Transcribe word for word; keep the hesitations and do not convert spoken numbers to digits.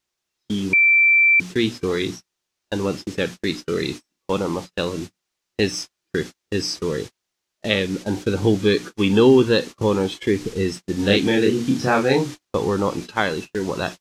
he three stories, and once he's heard three stories, Connor must tell him his truth, his story. Um, and for the whole book, we know that Connor's truth is the nightmare that he keeps having, but we're not entirely sure what that